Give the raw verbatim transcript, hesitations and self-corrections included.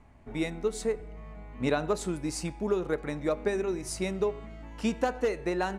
Viéndose, mirando a sus discípulos, reprendió a Pedro diciendo: quítate delante